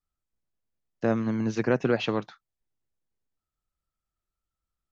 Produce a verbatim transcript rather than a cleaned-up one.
ده من من الذكريات الوحشة برضو.